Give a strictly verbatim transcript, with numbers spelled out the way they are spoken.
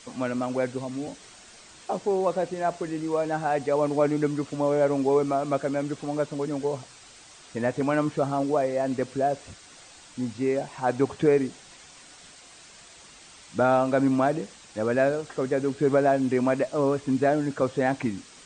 mwana mangu yaduhamu afo wakati napodeliwa na haja wanu walunde mjufuma wa rongo makamia mjufuma ngasongo nyongo tenate mwana mshwa hangu ya ande plus nije ha doktori ba ngami mwade na bala kauja doktori bala nde mwade oh sinzano ni kausa yakili